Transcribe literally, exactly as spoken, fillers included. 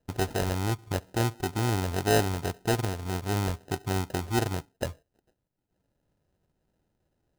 mida seal on mitmed tuntud inimesed öelnud, et terve võib õnnestuda nende hirmita.